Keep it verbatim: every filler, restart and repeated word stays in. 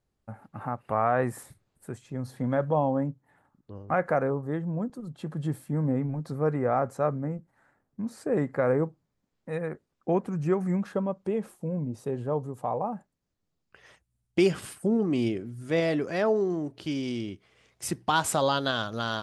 Rapaz, assistir uns filmes é bom, hein? Hum. Ai, cara, eu vejo muitos tipos de filme aí, muitos variados, sabe? Meio, não sei, cara. Eu, é, outro dia eu vi um que chama Perfume. Você já ouviu falar? Perfume, velho, é um que, que se passa lá na, na,